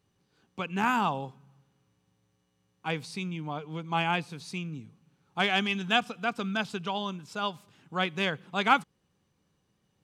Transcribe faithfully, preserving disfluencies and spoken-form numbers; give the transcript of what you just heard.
But now, I've seen you, my, my eyes have seen you. I, I mean, that's, that's a message all in itself right there. Like, I've